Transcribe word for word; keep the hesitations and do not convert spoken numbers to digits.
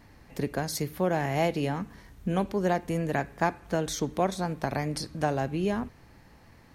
si fora aèria, no podrà tindre cap dels suports en terrenys de la via